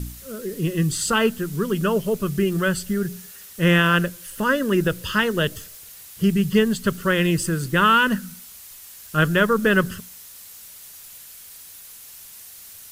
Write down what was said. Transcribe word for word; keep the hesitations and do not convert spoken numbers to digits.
in sight, really no hope of being rescued. And finally, the pilot, he begins to pray and he says, God, I've never been a